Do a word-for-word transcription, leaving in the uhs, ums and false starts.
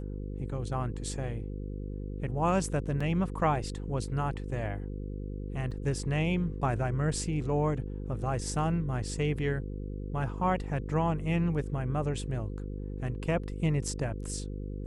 He goes on to say, "It was that the name of Christ was not there. And this name, by thy mercy, Lord, of thy Son, my Saviour, my heart had drawn in with my mother's milk, and kept in its depths.